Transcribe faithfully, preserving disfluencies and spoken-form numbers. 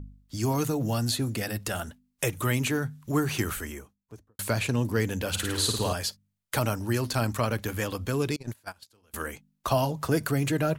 you're the ones who get it done. At Grainger, we're here for you with professional-grade industrial supplies. Count on real-time product availability and fast delivery. Call, click Grainger dot